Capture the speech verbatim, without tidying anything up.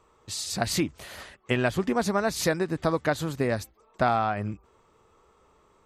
es así. En las últimas semanas se han detectado casos de hasta en